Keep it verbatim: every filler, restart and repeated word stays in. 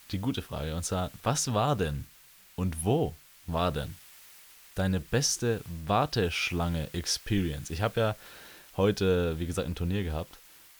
die gute Frage. Und zwar, was war denn und wo war denn deine beste Warteschlange-Experience? Ich habe ja heute, wie gesagt, ein Turnier gehabt